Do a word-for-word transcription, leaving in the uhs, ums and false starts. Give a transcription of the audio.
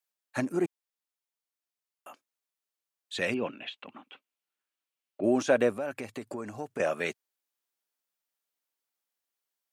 Hän yritti. Se ei onnistunut. Kuun säde välkehti kuin hopeaveitsi.